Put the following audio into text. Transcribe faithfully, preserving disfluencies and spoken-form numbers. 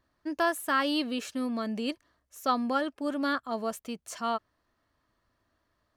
सन्त साई विष्णु मन्दिर सम्बलपुरमा अवस्थित छ।